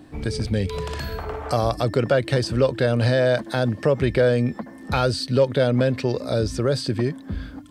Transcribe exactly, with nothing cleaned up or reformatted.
This is me. Uh, I've got a bad case of lockdown hair and probably going as lockdown mental as the rest of you.